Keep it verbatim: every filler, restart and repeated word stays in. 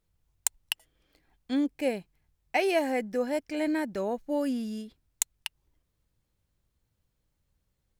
Ŋkɛ, eye hedo heklẽ na dɔwɔƒewo yiyi.